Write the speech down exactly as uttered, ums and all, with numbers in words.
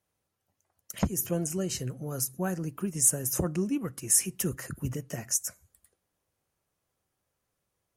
His translation was widely criticized for the liberties he took with the text.